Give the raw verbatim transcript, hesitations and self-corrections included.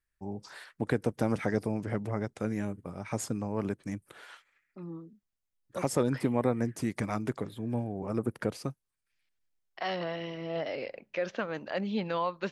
وممكن انت بتعمل حاجات وهم بيحبوا حاجات تانية، فحاسس ان هو الاتنين. مم. حصل انت اوكي. مرة ان انت كان عندك عزومة وقلبت كارثة؟ آه كارثة من انهي نوع بس؟